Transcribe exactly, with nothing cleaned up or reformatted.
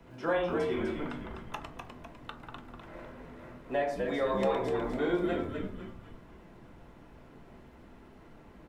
Drain tube. Next, we are going to remove the